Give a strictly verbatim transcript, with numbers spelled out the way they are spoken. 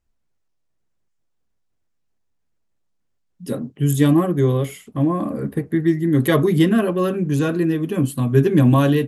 Ya, düz yanar diyorlar ama pek bir bilgim yok. Ya bu yeni arabaların güzelliği ne biliyor musun abi? Dedim ya maliyet